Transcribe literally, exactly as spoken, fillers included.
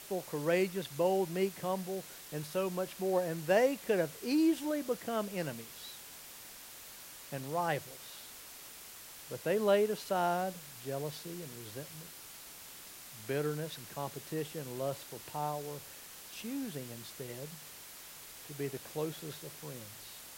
courageous, bold, meek, humble, and so much more. And they could have easily become enemies and rivals. But they laid aside jealousy and resentment, bitterness and competition, lust for power, choosing instead to be the closest of friends.